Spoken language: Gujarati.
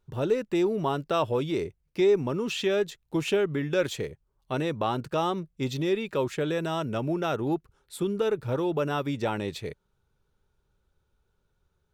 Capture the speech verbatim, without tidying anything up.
ભલે તેવું માનતા હોઈએ, કે મનુષ્ય જ કુશળ બિલ્ડર છે, અને બાંધકામ, ઇજનેરી કૌશલ્યના નમૂનારૂપ, સુંદર ઘરો બનાવી જાણે છે.